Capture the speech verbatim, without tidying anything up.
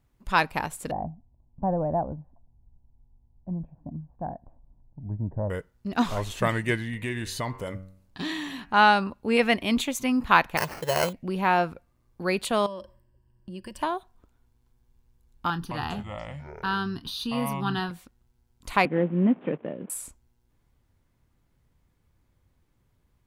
podcast today. By the way, that was an interesting start. We can cut it. No. I was just trying to get you, give you something. Um, we have an interesting podcast today. We have Rachel Uchitel on today. On today. Um, she is um, one of Tiger's mistresses.